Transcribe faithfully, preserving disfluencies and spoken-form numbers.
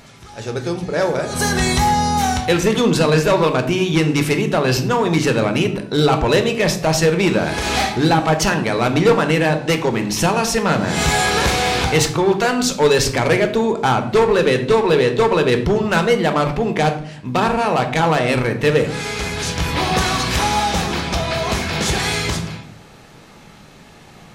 Això té un preu, eh? Els dilluns a les deu del matí i en diferit a les nou i mitja de la nit, la polèmica està servida. La patxanga, la millor manera de començar la setmana. Escolta'ns o descarrega tu a w w w punt ametlla mar punt cat barra la cala R T V.